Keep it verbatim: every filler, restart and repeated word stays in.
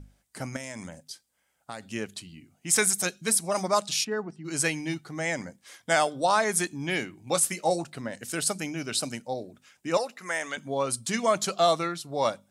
commandment I give to you. He says, it's a, this, what I'm about to share with you is a new commandment. Now, why is it new? What's the old command? If there's something new, there's something old. The old commandment was do unto others what?